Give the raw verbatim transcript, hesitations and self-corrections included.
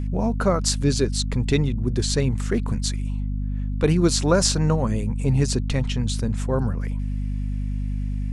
Walcott's visits continued with the same frequency, but he was less annoying in his attentions than formerly.